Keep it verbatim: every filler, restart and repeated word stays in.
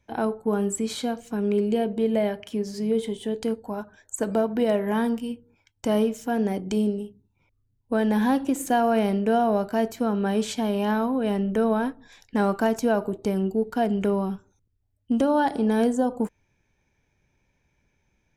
au kuanzisha familia bila ya kizuio chochote kwa sababu ya rangi, taifa na dini. Wana haki sawa ya ndoa wakati wa maisha yao ya ndoa na wakati wa kutenguka ndoa. Ndoa inaweza